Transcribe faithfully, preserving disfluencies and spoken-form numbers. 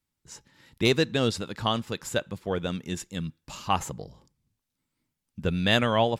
David knows that the conflict set before them is impossible. The men are all